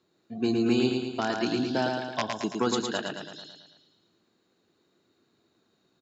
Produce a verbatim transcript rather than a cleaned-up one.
been made by the impact of the projectile.